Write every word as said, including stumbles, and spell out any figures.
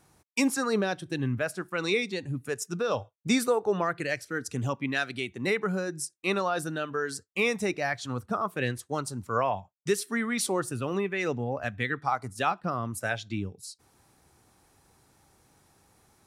Instantly match with an investor-friendly agent who fits the bill. These local market experts can help you navigate the neighborhoods, analyze the numbers, and take action with confidence once and for all. This free resource is only available at bigger pockets dot com slash deals.